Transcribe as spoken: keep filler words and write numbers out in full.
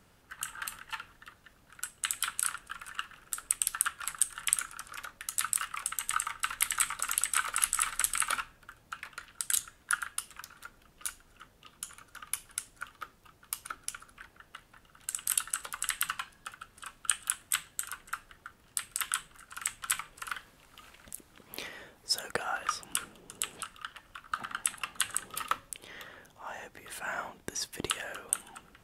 So guys, I hope you found this video